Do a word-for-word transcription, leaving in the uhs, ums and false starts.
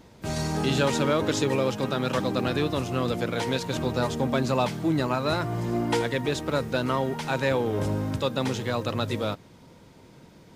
I ja ho sabeu, que si voleu escoltar més rock alternatiu, doncs no heu de fer res més que escoltar els companys de La Punyalada aquest vespre de nou a deu, tot de música alternativa.